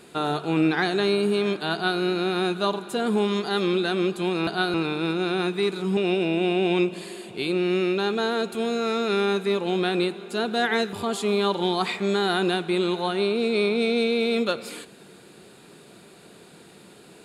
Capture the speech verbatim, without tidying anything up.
عليهم أأنذرتهم أم لم تنذرهم إنما تنذر من اتبع خشي الرحمن بالغيب